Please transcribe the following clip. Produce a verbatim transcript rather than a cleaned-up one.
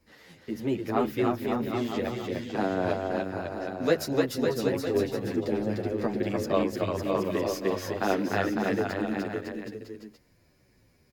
It's me, Garfield. Let's let's let's let's go into the dynamic properties of of this. Um, and